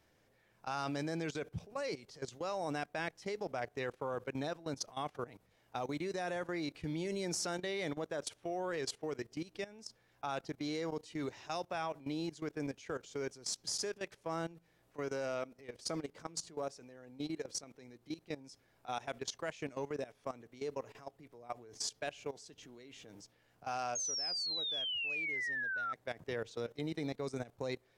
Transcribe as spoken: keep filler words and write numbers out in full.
Um, and then there's a plate as well on that back table back there for our benevolence offering. Uh, we do that every Communion Sunday, and what that's for is for the deacons uh, to be able to help out needs within the church. So it's a specific fund for the, if somebody comes to us and they're in need of something, the deacons uh, have discretion over that fund to be able to help people out with special situations. Uh, so that's what that plate is in the back back there. So anything that goes in that plate